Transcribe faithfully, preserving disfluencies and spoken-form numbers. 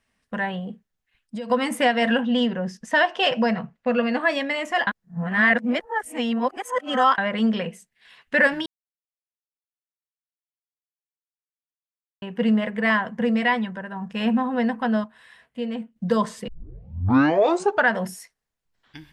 por ahí. Yo comencé a ver los libros. ¿Sabes qué? Bueno, por lo menos allá en Venezuela, una mesmo que salieron a ver inglês. Pero en mi eh, primer grado, primer año, perdón, que es más o menos cuando tienes doce once para doce.